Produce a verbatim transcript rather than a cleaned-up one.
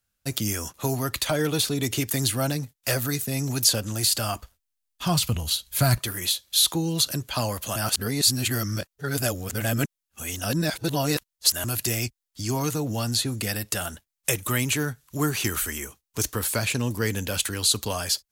Like you, who work tirelessly to keep things running, everything would suddenly stop. Hospitals, factories, schools, and power plants. Of day, you're the ones who get it done. At Grainger, we're here for you with professional-grade industrial supplies.